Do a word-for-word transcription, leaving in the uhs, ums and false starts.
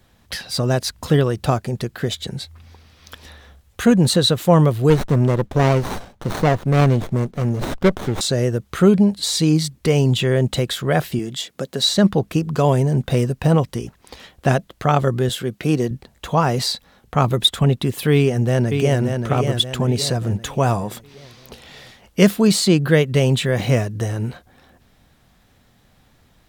So that's clearly talking to Christians. Prudence is a form of wisdom that applies to self-management, and the scriptures say the prudent sees danger and takes refuge, but the simple keep going and pay the penalty. That proverb is repeated twice, Proverbs twenty-two three, and then again, and then Proverbs twenty-seven twelve. If we see great danger ahead, then,